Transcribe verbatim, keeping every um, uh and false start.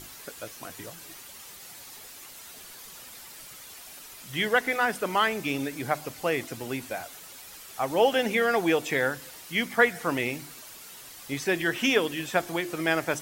That, that's my theology. Do you recognize the mind game that you have to play to believe that? I rolled in here in a wheelchair. You prayed for me. You said you're healed. You just have to wait for the manifestation.